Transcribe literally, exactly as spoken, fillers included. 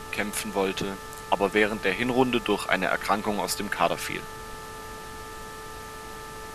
kämpfen wollte, aber während der Hinrunde durch eine Erkrankung aus dem Kader fiel.